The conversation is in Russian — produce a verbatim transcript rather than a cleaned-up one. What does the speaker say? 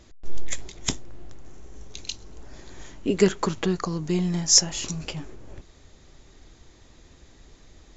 игорь крутой колыбельные сашеньке